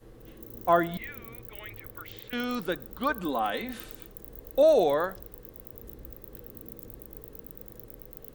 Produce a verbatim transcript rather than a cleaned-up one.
Are you going to pursue the good life, or